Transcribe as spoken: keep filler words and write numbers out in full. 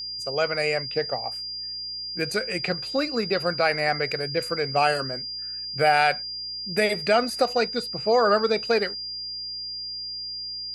It's eleven a.m. kickoff. It's a, a completely different dynamic and a different environment that they've done stuff like this before. Remember, they played it